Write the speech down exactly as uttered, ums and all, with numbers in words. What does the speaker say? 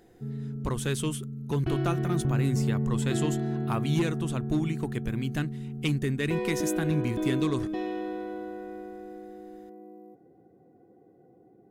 Procesos con total transparencia, procesos abiertos al público que permitan entender en qué se están invirtiendo los